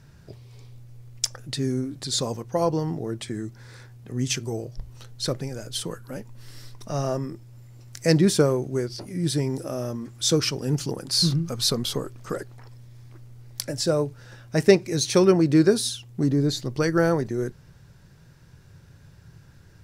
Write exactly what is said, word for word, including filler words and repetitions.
to to solve a problem or to reach a goal, something of that sort, right? Um, and do so with using um, social influence mm-hmm. of some sort, correct? And so I think as children we do this. We do this in the playground. We do it